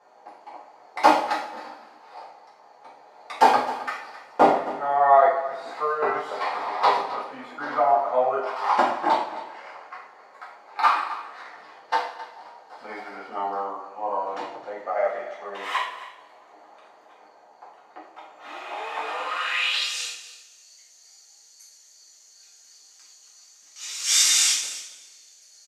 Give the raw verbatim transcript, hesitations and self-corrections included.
Alright, screws. A few screws on to hold it. These are just number uh, eight by half inch screws.